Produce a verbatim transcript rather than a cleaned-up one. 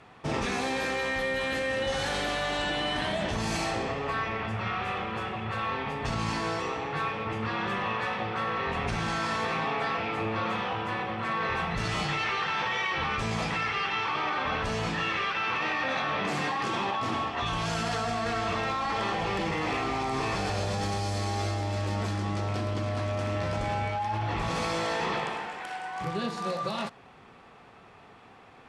Traditional gospel.